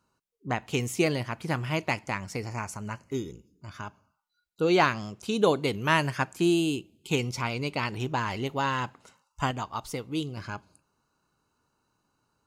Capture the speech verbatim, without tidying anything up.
แบบเคนเซียนเลยครับที่ทำให้แตกต่างเศรษฐศาสตร์สำนักอื่นนะครับตัวอย่างที่โดดเด่นมากนะครับที่เคนใช้ในการอธิบายเรียกว่า paradox of saving นะครับ